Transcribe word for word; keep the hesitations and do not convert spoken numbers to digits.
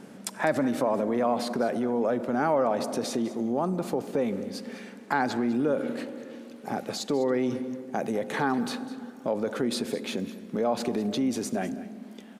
Heavenly Father, we ask that you will open our eyes to see wonderful things as we look at the story, at the account of the crucifixion. We ask it in Jesus' name.